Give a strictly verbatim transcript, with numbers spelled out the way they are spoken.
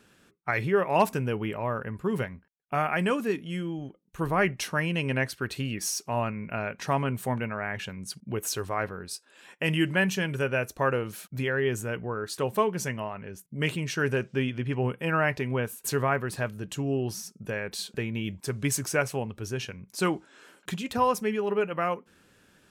I hear often that we are improving. Uh, I know that you provide training and expertise on uh, trauma-informed interactions with survivors. And you'd mentioned that that's part of the areas that we're still focusing on, is making sure that the, the people interacting with survivors have the tools that they need to be successful in the position. So could you tell us maybe a little bit about